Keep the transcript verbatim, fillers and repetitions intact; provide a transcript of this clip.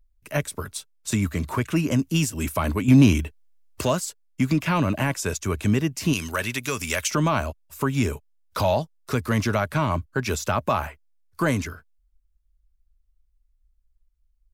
experts so you can quickly and easily find what you need. Plus, you can count on access to a committed team ready to go the extra mile for you. Call, click Grainger dot com, or just stop by. Grainger.